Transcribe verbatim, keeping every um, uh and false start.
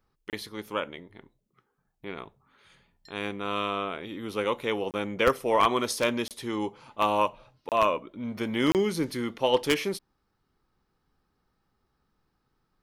basically threatening him, you know. And uh, he was like, okay, well then, therefore, I'm going to send this to uh, uh, the news and to politicians.